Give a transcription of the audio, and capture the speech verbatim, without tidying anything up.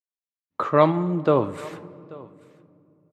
Crom Dubh.